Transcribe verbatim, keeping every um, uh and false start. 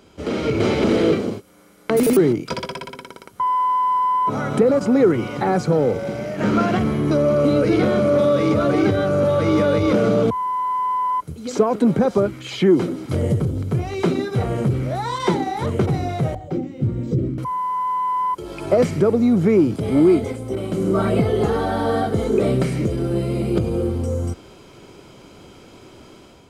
Dennis Leary, asshole. Salt and pepper, shoe. S W V, weak.